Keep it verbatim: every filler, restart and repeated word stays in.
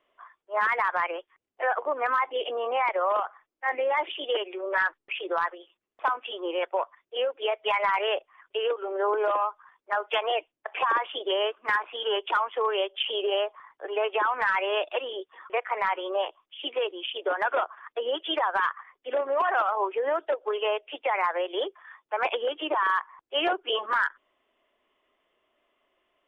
များလာပါတယ်အဲ့တော့အခုမြန်မာပြည်အနေနဲ့ကတော့တန်တရားရှိတဲ့လူနာရှိသွားပြီစောင့်ကြည့်နေတယ်ပေါ့တရုတ်ပြည်ပြန်လာတဲ့တရုတ်လူမျိုးရောနောက်ကျန်တဲ့အဖျားရှိတယ်နှာစီးတယ်ချောင်းဆိုးတယ်ခြေတယ်လေကြောင်းလာတဲ့အဲ့ဒီလက္ခဏာတွေနဲ့ရှိခဲ့ပြီးရှိတော့နောက်တော့အရေးကြီးတာကဒီလိုမျိုးကတော့ဟိုရိုးရိုးတုပ်ကွေးလေးဖြစ်ကြတာပဲလေဒါပေမဲ့အရေးကြီးတာတရုတ်ပြည်မှ